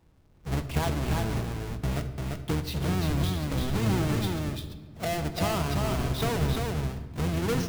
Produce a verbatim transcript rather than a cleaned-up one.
vocabulary gets used all the time. So, so when you listen